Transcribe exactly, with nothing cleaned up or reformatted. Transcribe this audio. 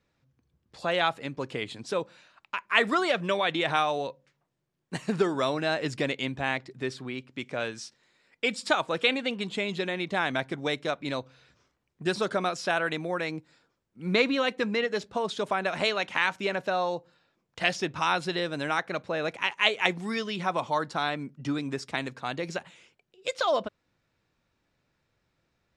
playoff implications. So I, I really have no idea how the Rona is going to impact this week because it's tough. Like anything can change at any time. I could wake up, you know, this will come out Saturday morning. Maybe like the minute this post, you'll find out, hey, like half the N F L tested positive and they're not going to play. Like I, I, I really have a hard time doing this kind of content because it's all up.